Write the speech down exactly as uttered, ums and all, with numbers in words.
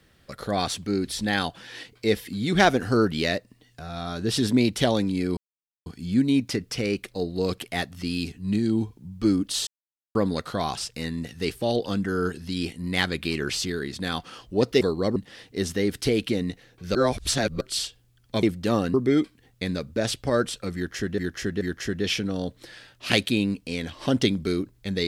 lacrosse boots. Now, if you haven't heard yet, uh, this is me telling you, you need to take a look at the new boots from Lacrosse, and they fall under the Navigator series. Now, what they've done is they've taken the boots they've done boot and the best parts of your, trad- your, trad- your traditional hiking and hunting boot, and they